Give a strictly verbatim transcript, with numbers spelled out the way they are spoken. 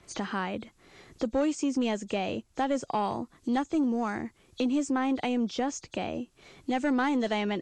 to hide. The boy sees me as gay, that is all, nothing more. In his mind I am just gay. Never mind that I am an